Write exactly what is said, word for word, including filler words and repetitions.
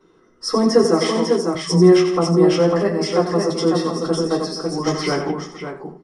Słońce zaszło, zmierzch padł na rzekę i światła zaczęły się ukazywać wzdłuż brzegu.